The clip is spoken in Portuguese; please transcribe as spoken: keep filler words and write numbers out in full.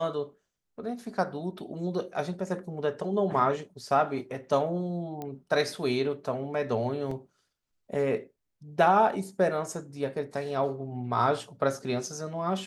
Quando a gente fica adulto, o mundo, a gente percebe que o mundo é tão não mágico, sabe? É tão traiçoeiro, tão medonho. É, dá esperança de acreditar em algo mágico para as crianças, eu não acho